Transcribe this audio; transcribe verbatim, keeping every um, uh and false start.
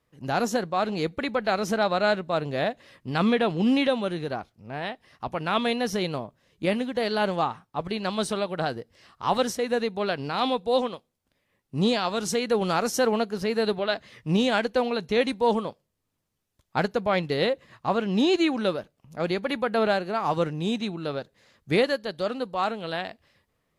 இந்த அரசர் பாருங்க எப்படிப்பட்ட அரசரா வராரு பாருங்க. நம்மிடம் உன்னிடம் வருகிறார். அப்ப நாம என்ன செய்யணும்? என்கிட்ட எல்லாரும் வா அப்படின்னு நம்ம சொல்லக்கூடாது. அவர் செய்ததை போல நாம போகணும். நீ அவர் செய்த உன் அரசர் உனக்கு செய்தது போல நீ அடுத்தவங்களை தேடி போகணும். அடுத்த பாயிண்ட், அவர் நீதி உள்ளவர். அவர் எப்படிப்பட்டவராக இருக்கிறார்? அவர் நீதி உள்ளவர். வேதத்தை திறந்து பாருங்களேன்.